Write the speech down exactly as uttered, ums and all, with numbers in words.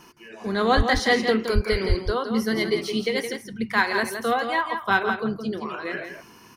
Una volta scelto il contenuto, bisogna decidere se pubblicare la storia o farla continuare.